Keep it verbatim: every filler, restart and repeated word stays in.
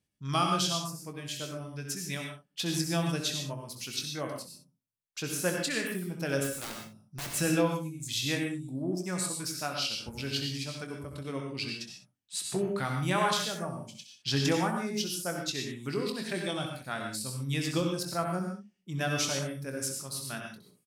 mamy szansę podjąć świadomą decyzję, czy związać się umową z przedsiębiorcą. Przedstawiciele firmy Telestrada na celownik wzięli głównie osoby starsze powyżej sześćdziesiątego piątego roku życia. Spółka miała świadomość, że działania jej przedstawicieli w różnych regionach kraju są niezgodne z prawem i naruszają interesy konsumentów.